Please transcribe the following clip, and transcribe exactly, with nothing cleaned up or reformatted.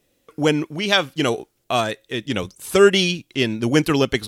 when we have, you know, uh, you know, thirty in the Winter Olympics